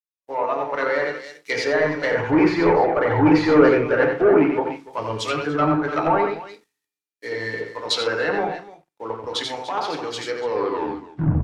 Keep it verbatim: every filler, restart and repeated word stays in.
podamos prever que sea en perjuicio o prejuicio del interés público. Cuando nosotros entendamos que estamos ahí, eh, procederemos con los próximos pasos. Yo sí le puedo